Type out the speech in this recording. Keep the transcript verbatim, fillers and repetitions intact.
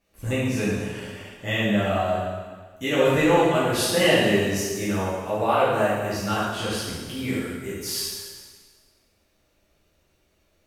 things and and uh, you know what they don't understand is you know a lot of that is not just the gear. It's